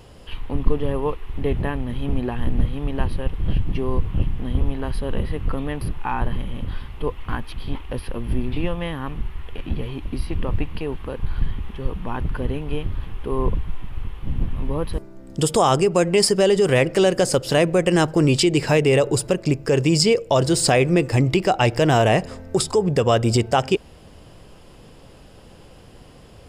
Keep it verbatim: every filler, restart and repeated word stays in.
उनको जो है वो डेटा नहीं मिला है। नहीं मिला सर, जो नहीं मिला सर ऐसे कमेंट्स आ रहे हैं। तो आज की इस वीडियो में हम यही इसी टॉपिक के ऊपर जो बात करेंगे। तो बहुत सारे दोस्तों आगे बढ़ने से पहले जो रेड कलर का सब्सक्राइब बटन आपको नीचे दिखाई दे रहा है उस पर क्लिक कर दीजिए और जो साइड में घंटी का आइकन आ रहा है उसको भी दबा दीजिए ताकि